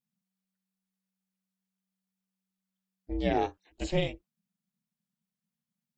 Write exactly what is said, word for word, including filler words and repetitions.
Yeah. See,